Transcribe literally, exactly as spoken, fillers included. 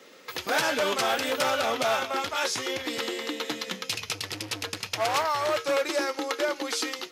bẹ́ẹ̀ ló máa rí bọ́lọ́ba máa má ṣì rí. ọ̀ ó torí ẹmu dé mu ṣí.